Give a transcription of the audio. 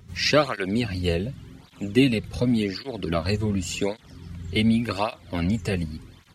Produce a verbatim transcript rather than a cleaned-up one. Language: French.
Charles Myriel, dès les premiers jours de la Révolution, émigra en Italie.